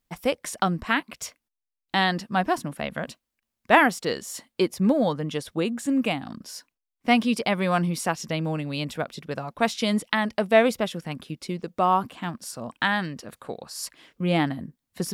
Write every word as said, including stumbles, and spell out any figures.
Ethics Unpacked, and my personal favourite, Barristers, It's More Than Just Wigs and Gowns. Thank you to everyone who Saturday morning we interrupted with our questions, and a very special thank you to the Bar Council and, of course, Rhiannon for